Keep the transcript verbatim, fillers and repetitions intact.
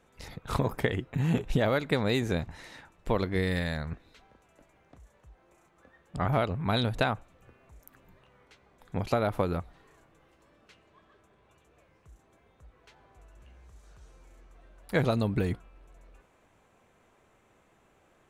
Ok, y a ver qué me dice. Porque... A ver, mal no está. Mostrar la foto. Es random play.